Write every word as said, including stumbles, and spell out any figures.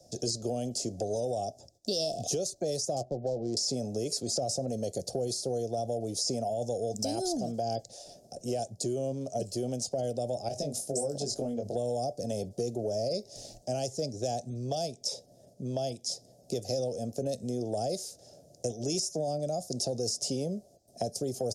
is going to blow up. Yeah. Just based off of what we've seen leaks. We saw somebody make a Toy Story level. We've seen all the old Doom. maps come back. Uh, yeah, Doom, a Doom-inspired level. I think Forge is going to blow up in a big way. And I think that might, might give Halo Infinite new life, at least long enough until this team at three forty